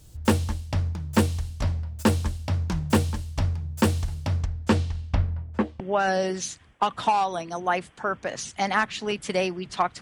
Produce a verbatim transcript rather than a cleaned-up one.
Was a calling, a life purpose. And actually today we talked